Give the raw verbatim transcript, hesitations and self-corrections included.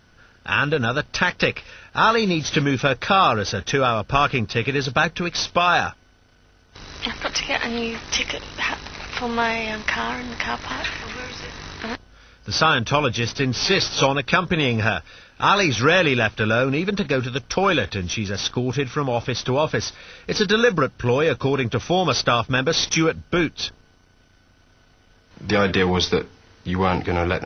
And another tactic. Ali needs to move her car as her two-hour parking ticket is about to expire. I've got to get a new ticket for my um, car in the car park. Where is it? Uh-huh. The Scientologist insists on accompanying her. Ali's rarely left alone, even to go to the toilet, and she's escorted from office to office. It's a deliberate ploy, according to former staff member Stuart Boots. The idea was that you weren't going to let